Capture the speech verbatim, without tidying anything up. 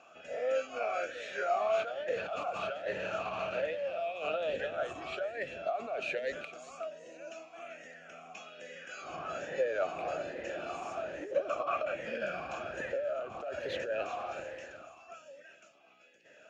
I'm not shy. Yeah, back to scratch.